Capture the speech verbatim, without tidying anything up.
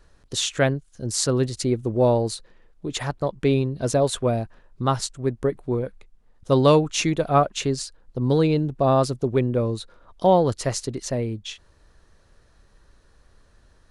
The strength and solidity of the walls, which had not been, as elsewhere, masked with brickwork, the low Tudor arches, the mullioned bars of the windows, all attested its age.